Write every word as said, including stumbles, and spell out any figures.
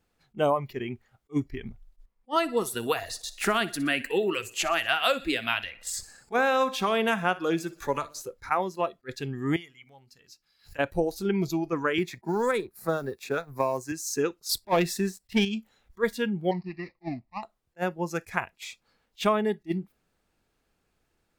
No, I'm kidding. Opium. Why was the West trying to make all of China opium addicts? Well, China had loads of products that powers like Britain really wanted. Their porcelain was all the rage, great furniture, vases, silk, spices, tea. Britain wanted it all, but there was a catch. China didn't